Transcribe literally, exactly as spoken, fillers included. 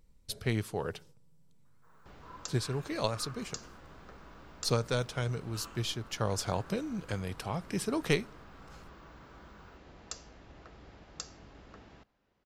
pay for it. So they said, okay, I'll ask the bishop. So at that time it was Bishop Charles Halpin, and they talked. They said, okay.